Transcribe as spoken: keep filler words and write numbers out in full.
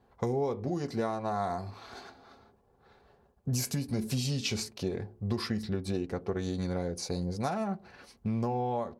Вот, будет ли она действительно физически душить людей, которые ей не нравятся, я не знаю. Но